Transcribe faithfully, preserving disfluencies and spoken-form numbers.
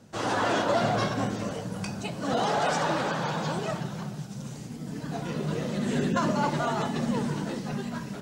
Cik, tunggu just a minute. Oh, ya.